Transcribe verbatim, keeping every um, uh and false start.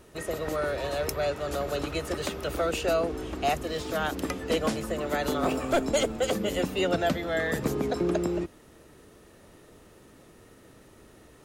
Every single word, and everybody's gonna know when you get to the, sh- the first show after this drop, they're gonna be singing right along and feeling every word.